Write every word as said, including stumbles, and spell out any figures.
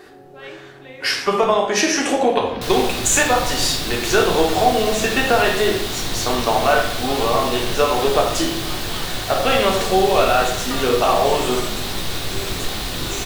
Je peux pas m'empêcher, je suis trop content. Donc c'est parti, l'épisode reprend où on s'était arrêté, ce qui semble normal pour un épisode en deux parties. Après une intro à la style Barroso.